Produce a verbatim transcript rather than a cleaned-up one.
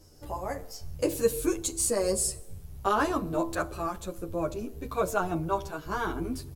Part? If the foot says, I am not a part of the body because I am not a hand,